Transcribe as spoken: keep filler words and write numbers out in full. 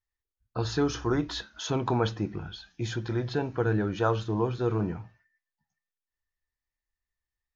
Els seus fruits són comestibles i s'utilitzen per alleujar els dolors de ronyó.